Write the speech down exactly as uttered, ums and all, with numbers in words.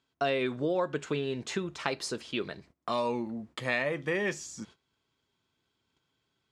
a war between two types of human. Okay, this...